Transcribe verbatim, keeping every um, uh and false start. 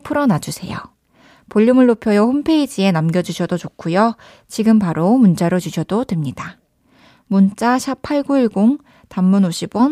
풀어놔주세요. 볼륨을 높여요 홈페이지에 남겨주셔도 좋고요. 지금 바로 문자로 주셔도 됩니다. 문자 샵 팔구일공, 단문 오십 원,